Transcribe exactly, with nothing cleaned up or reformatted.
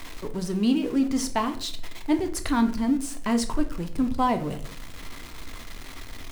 It was immediately dispatched, and its contents as quickly complied with.